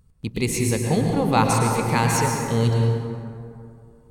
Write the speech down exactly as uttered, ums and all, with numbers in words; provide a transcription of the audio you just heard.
e precisa comprovar sua eficácia antes